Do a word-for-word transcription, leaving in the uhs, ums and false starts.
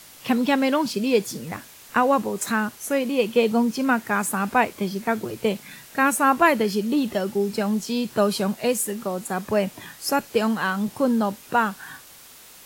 欠欠的拢是你的钱啦，啊我无差，所以你会加讲即马加三百，就是到月底加三百，就是立德牛酱汁，多上 S 五十八，雪中红、昆六百。